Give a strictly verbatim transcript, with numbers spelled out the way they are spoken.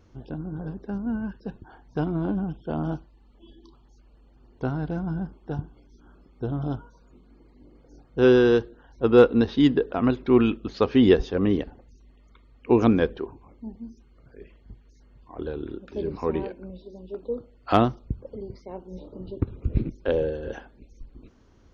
da da da da da da da da. آه هذا نشيد عملته الصفية الشامية وغنته على الجمهورية. ها؟ آه